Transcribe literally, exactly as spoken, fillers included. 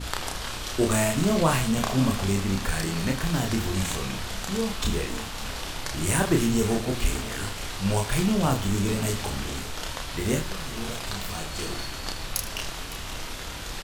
Ugayania wa hinya kuma kuri thirikari nene kana devolution yokire yambĩrĩirie gũkũ Kenya mwaka-inĩ wa ngiri igĩrĩ na ikũmi rĩrĩa